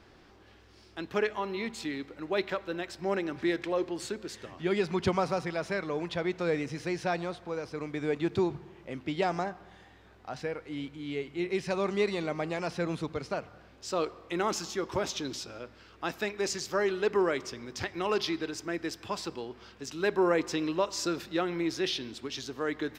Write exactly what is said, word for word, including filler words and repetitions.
and put it on YouTube and wake up the next morning and be a global superstar. Y hoy es mucho más fácil hacerlo. Un chavito de dieciséis años puede hacer un video en YouTube en pijama, hacer y, y, y irse a dormir y en la mañana ser un superstar. So, in answer to your question, sir, I think this is very liberating. The technology that has made this possible is liberating lots of young musicians, which is a very good